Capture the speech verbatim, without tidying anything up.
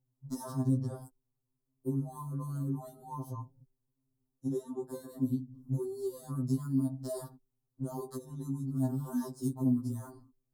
Dyak adada olworo longe lweny woko lee mukene-ni gunyero dyang madek dok okelo lewic marac i kom dyang.